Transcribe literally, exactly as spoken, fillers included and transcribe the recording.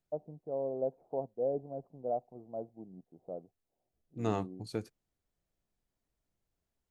assim que é o Left four Dead, mas com gráficos mais bonitos, sabe? Não, E com certeza.